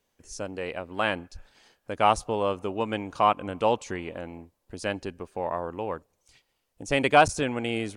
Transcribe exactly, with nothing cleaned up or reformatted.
Sunday of Lent, the gospel of the woman caught in adultery and presented before our Lord. And Saint Augustine, when he's